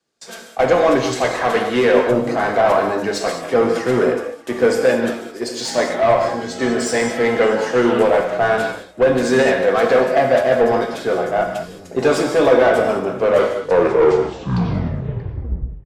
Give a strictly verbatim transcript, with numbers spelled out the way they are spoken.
I don't want to just like have a year all planned out and then just like go through it, because then it's just like, oh, I'm just doing the same thing, going through what I've planned. When does it end? And I don't ever, ever want it to feel like that. It doesn't feel like that at the moment, but I...